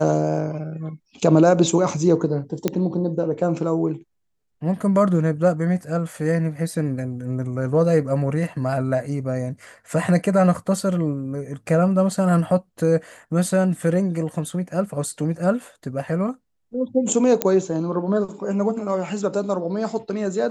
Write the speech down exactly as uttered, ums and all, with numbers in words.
كملابس وأحذية وكده، تفتكر ممكن نبدأ بكام في الأول؟ ممكن برضو نبدأ بمئة ألف يعني، بحيث إن إن إن الوضع يبقى مريح مع اللعيبة يعني. فإحنا كده هنختصر ال- الكلام ده، مثلا هنحط مثلا في رينج الخمسمية ألف أو ستمية ألف تبقى حلوة. خمسمية كويسة يعني، أربعمية احنا قلنا لو الحسبة بتاعتنا أربعمية، حط مية زيادة